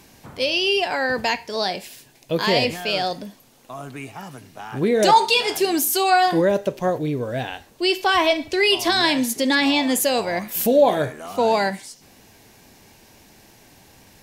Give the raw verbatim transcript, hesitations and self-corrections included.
They are back to life. Okay. I failed. I'll be having back. We're Don't at, give it to him, Sora! We're at the part we were at. We fought him three oh, times to not hand this over. Four. Four.